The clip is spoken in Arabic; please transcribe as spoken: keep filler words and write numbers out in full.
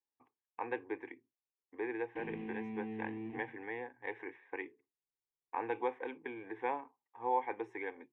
عندك بدري، بدري ده فارق بنسبة يعني مية في المية هيفرق في الفريق. عندك بقى في قلب الدفاع هو واحد بس جامد،